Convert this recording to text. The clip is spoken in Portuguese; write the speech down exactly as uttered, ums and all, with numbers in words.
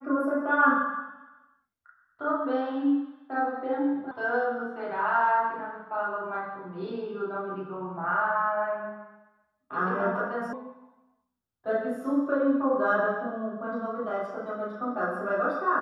que você tá? Tô bem. Tava pensando, será que não falou mais comigo, não me ligou mais? O que que tá Ai, tô aqui, su acontecendo? tô aqui super empolgada com com as novidades que eu tenho para te contar. Você vai gostar.